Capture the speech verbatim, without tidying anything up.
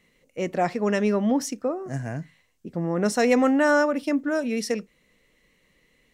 eh, trabajé con un amigo músico. Ajá. Y como no sabíamos nada, por ejemplo, yo hice el